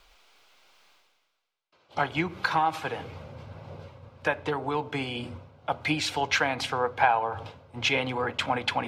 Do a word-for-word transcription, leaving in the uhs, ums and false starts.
Are you confident that there will be a peaceful transfer of power in January twenty twenty?